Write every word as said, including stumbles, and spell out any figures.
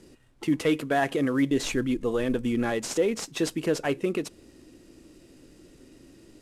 to take back and redistribute the land of the United States, just because I think it's